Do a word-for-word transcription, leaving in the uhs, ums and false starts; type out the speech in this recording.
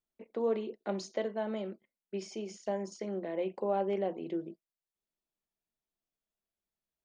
Proiektu hori Amsterdamen bizi izan zen garaikoa dela dirudi.